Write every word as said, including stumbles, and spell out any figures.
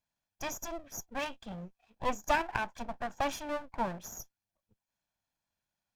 Distance braking is done after the professional course.